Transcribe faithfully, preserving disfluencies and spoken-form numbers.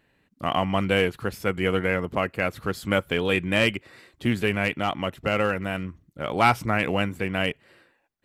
Uh, on Monday, as Chris said the other day on the podcast, Chris Smith, they laid an egg. Tuesday night, not much better. And then uh, last night, Wednesday night,